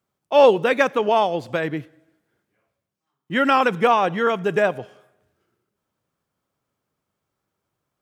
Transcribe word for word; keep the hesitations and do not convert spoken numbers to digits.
Oh, they got the walls, baby. You're not of God, you're of the devil.